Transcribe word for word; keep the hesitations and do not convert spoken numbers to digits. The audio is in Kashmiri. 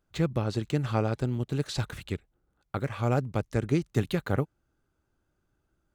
چھےٚ بازرٕ کین حالاتن متعلق سخ فکر؟ اگر حالات بدتر گٔیۍ تیٚلہ کیٛاہ کرو؟